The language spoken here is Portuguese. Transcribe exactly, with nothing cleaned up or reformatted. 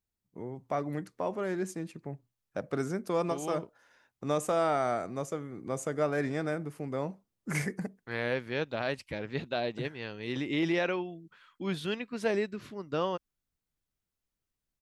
Eu pago muito pau pra ele, assim, tipo, representou a nossa, Pô, a nossa, nossa, nossa galerinha, né, do fundão. é verdade, cara, verdade, é mesmo. Ele, ele era o, os únicos ali do fundão